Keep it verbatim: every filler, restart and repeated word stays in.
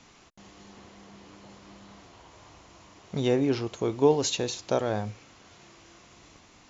я вижу твой голос часть вторая